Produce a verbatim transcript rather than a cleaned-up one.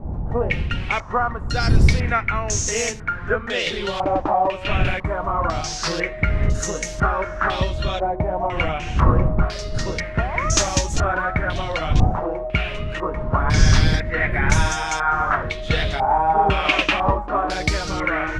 click. I promise I done seen her on in the mix. She wanna pose for the camera, click, click. Pose, pose for the camera, click, click. Pose for the camera, click, click. Check her out, check her out. Pose for the camera,